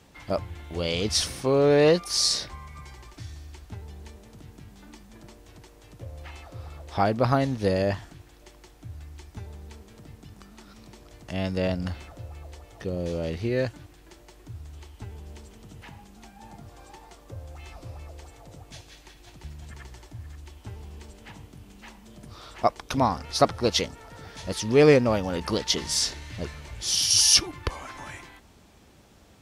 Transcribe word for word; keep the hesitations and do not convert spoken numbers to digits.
Oh, wait for it. Hide behind there. And then go right here. Oh, come on, stop glitching. It's really annoying when it glitches. Like, super annoying.